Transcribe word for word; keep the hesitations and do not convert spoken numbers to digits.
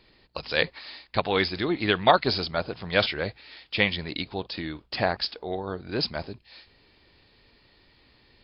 let's say. A couple ways to do it, either Marcus's method from yesterday, changing the equal to text, or this method,